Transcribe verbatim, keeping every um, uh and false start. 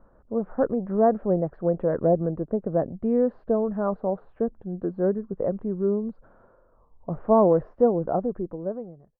It would have hurt me dreadfully next winter at Redmond to think of that dear stone house all stripped and deserted with empty rooms, or far worse still, with other people living in it.